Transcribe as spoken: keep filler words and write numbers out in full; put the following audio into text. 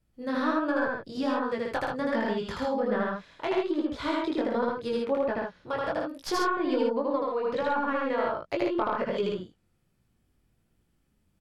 ꯅꯍꯥꯛꯅ ꯌꯥꯝꯅ ꯇꯞꯅ ꯒꯥꯔꯤ ꯊꯧꯕꯅ ꯑꯩꯒꯤ ꯐ꯭ꯂꯥꯏꯠꯀꯤꯗꯃꯛ ꯑꯦꯌꯔꯄꯣꯔꯠꯇ ꯃꯇꯝ ꯆꯥꯅ ꯌꯧꯕ ꯉꯝꯃꯣꯏꯗ꯭ꯔꯥ ꯍꯥꯏꯅ ꯑꯩ ꯄꯥꯈꯠꯂꯤ꯫